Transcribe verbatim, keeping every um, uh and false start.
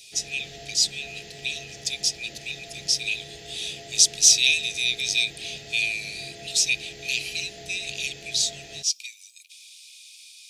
Será algo casual, natural, tiene que ser natural, no tiene que ser algo especial y tiene que ser, eh, no sé, la gente, hay personas que